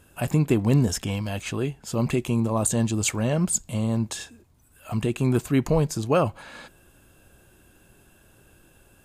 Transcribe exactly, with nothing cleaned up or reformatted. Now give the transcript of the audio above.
I think they win this game, actually. So I'm taking the Los Angeles Rams, and I'm taking the three points as well.